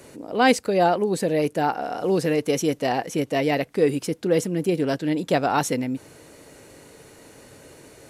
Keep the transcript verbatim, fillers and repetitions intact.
laiskoja, luusereita, luusereita ja sietää, sietää jäädä köyhiksi. Että tulee semmoinen tietynlaatuinen ikävä asenne.